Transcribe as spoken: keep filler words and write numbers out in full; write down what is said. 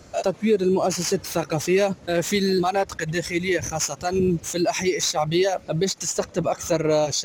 تطوير المؤسسات الثقافية في المناطق الداخلية خاصة في الأحياء الشعبية باش تستقطب أكثر